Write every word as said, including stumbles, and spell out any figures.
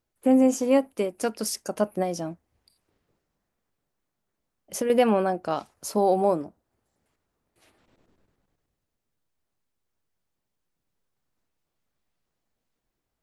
全然知り合ってちょっとしか経ってないじゃん。それでもなんか、そう思うの？